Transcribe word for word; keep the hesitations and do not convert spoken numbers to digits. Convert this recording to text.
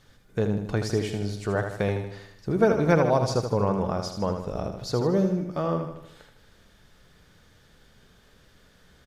been PlayStation's Direct thing. So we've had we've had a lot of stuff going on the last month. Uh, so we're gonna um,